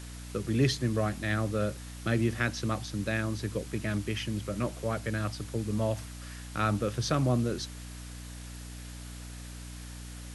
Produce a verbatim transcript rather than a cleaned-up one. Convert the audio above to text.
that'll be listening right now that maybe have had some ups and downs, they've got big ambitions but not quite been able to pull them off. Um, but for someone that's